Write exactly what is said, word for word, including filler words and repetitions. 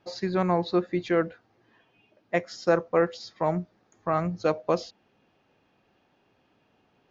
season also featured excerpts from Frank Zappa's